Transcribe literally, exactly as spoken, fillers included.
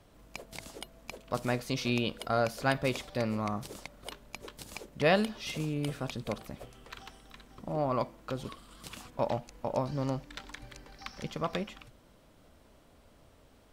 Poate mai găsim și uh, slime pe aici, putem lua gel și facem torțe. Oh, l-a căzut. Oh, oh, oh, oh, nu, nu. E ceva pe aici?